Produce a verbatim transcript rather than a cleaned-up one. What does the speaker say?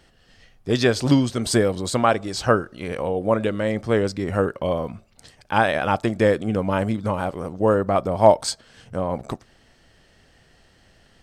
they just lose themselves or somebody gets hurt, yeah, or one of their main players get hurt. Um, I and I think that, you know, Miami don't have to worry about the Hawks. Um,